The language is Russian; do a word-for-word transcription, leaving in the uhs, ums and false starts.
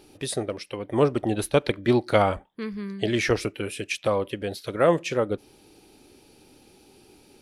Написано там, что вот может быть недостаток белка угу. или еще что-то. Я читал у тебя Инстаграм вчера.